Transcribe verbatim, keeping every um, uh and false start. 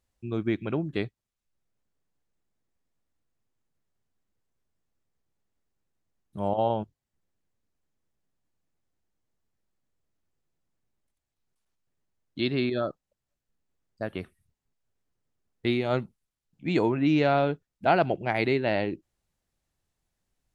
người Việt mà đúng không chị? Ồ. Vậy thì ờ, sao chị? Thì ờ, ví dụ đi ờ, đó là một ngày đi là